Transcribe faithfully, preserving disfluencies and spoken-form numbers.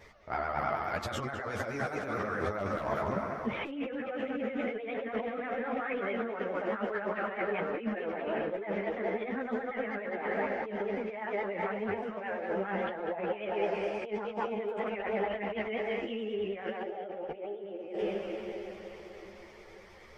¿Echas una cabezadita? Sí, yo creo que sí,